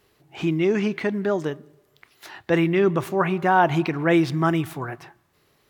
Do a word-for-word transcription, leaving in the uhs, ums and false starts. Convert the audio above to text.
He knew he couldn't build it, but he knew before he died he could raise money for it.